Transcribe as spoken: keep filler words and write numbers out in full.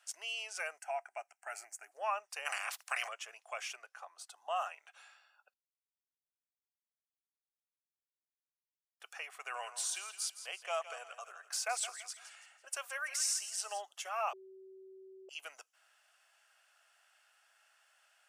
needs and talk about the presents they want and ask pretty much any question that comes to mind. To pay for their own suits, makeup, and other accessories. It's a very seasonal job. Even the